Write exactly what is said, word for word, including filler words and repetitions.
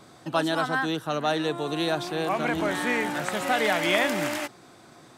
Acompañaras a tu hija al baile, podría ser... Hombre, también. Pues sí, eso estaría bien.